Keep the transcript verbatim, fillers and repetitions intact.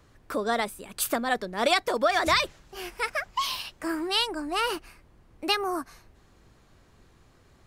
木枯らしや貴様らと慣れ合った覚えはない。ごめんごめん。でも